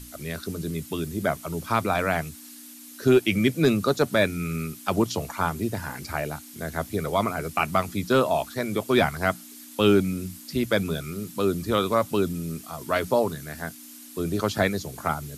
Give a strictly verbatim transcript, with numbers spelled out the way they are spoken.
แบบนี้คือมันจะมีปืนที่แบบอานุภาพร้ายแรงคืออีกนิดนึงก็จะเป็นอาวุธสงครามที่ทหารใช้ละนะครับเพียงแต่ว่ามันอาจจะตัดบางฟีเจอร์ออกเช่นยกตัวอย่างนะครับปืนที่เป็นเหมือนปืนที่เราเรียกว่าปืนไรเฟิลเนี่ยนะฮะปืนที่เขาใช้ในสงครามเนี่ย